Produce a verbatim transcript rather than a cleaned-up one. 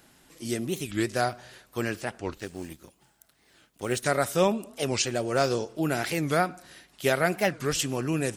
y en bicicleta con el transporte público. Por esta razón, hemos elaborado una agenda que arranca el próximo lunes